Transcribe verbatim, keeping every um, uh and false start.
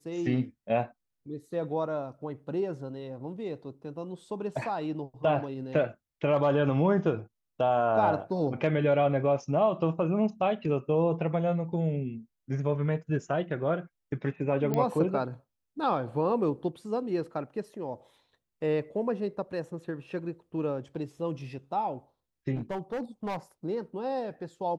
Sim, é. Comecei agora com a empresa, né? Vamos ver, tô tentando sobressair no ramo Tá, aí, né? tá trabalhando muito? Cara, Tá, não tô. quer melhorar o negócio? Não, eu tô fazendo um site, eu tô trabalhando com desenvolvimento de site agora. Se precisar de alguma Nossa, coisa, cara. Não, é, vamos, eu tô precisando mesmo, cara, porque assim, ó, é, como a gente tá prestando serviço de agricultura de precisão digital, sim. então todos os nossos clientes, não é pessoal